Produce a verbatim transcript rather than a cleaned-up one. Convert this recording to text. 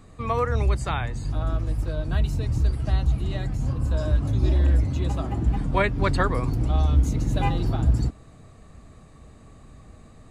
Motor and what size? Um, it's a ninety-six Civic Hatch D X. It's a two liter G S R. What what turbo? Um, sixty-seven eighty-five.